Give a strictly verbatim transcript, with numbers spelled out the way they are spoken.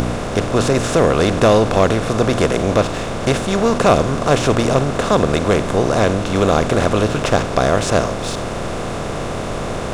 It was a thoroughly dull party from the beginning, but if you will come, I shall be uncommonly grateful, and you and I can have a little chat by ourselves.